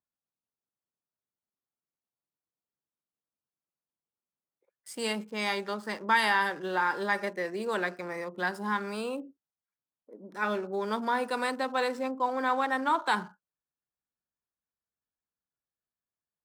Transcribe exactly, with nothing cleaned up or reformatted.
Sí, es que hay doce vaya, la la que te digo, la que me dio clases a mí, algunos mágicamente aparecían con una buena nota.